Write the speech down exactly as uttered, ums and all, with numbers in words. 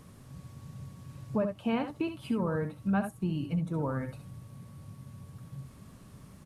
What can't be cured must be endured.